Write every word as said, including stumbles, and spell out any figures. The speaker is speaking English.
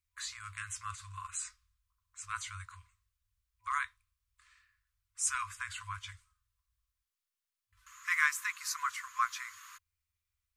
you against muscle loss. So that's really cool. Alright. So, thanks for watching. Hey guys, thank you so much for watching.